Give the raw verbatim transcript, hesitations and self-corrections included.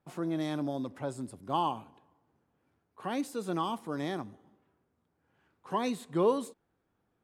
offering an animal in the presence of God. Christ doesn't offer an animal. Christ goes